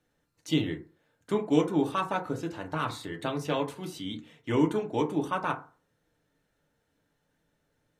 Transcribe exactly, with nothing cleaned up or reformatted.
近日，中国驻哈萨克斯坦大使张潇出席由中国驻哈大